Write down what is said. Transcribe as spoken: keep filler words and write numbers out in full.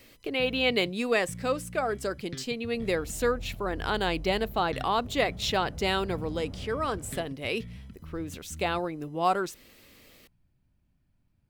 Canadian and U S Coast Guards are continuing their search for an unidentified object shot down over Lake Huron Sunday. The crews are scouring the waters.